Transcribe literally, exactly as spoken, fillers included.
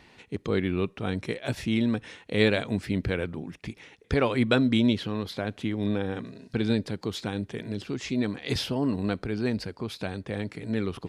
e poi ridotto anche a film, era un film per adulti. Però i bambini sono stati una presenza costante nel suo cinema e sono una presenza costante anche nello scopo